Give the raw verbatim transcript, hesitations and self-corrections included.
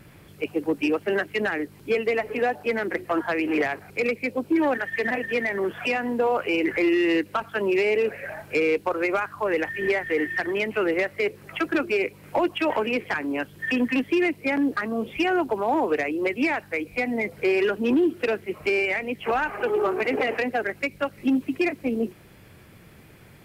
Ejecutivo es el nacional y el de la ciudad tienen responsabilidad. El Ejecutivo Nacional viene anunciando el, el paso a nivel eh, por debajo de las vías del Sarmiento desde hace, yo creo que ocho o diez años. Inclusive se han anunciado como obra inmediata y se han, eh, los ministros este, han hecho actos y conferencias de prensa al respecto y ni siquiera se inició.